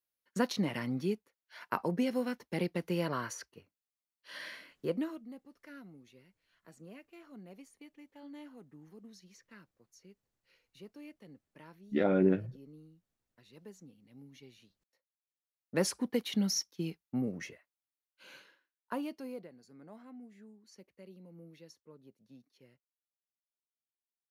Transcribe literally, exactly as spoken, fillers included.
Začne randit a objevovat peripetie lásky. Jednoho dne potká muže a z nějakého nevysvětlitelného důvodu získá pocit, že to je ten pravý jediný a že bez něj nemůže žít. Ve skutečnosti může. A je to jeden z mnoha mužů, se kterým může zplodit dítě